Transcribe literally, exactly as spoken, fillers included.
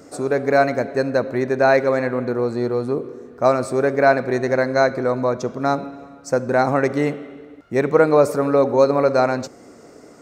సూర్యగ్రహానికి అత్యంత ప్రీతిదాయకమైనటువంటి రోజు ఈరోజు. కావున సూర్యగ్రహాన్ని ప్రీతికరంగా కిలోంబావు చొప్పున సద్బ్రాహ్మణుడికి ఎరుపు రంగు వస్త్రంలో గోధుమల దానం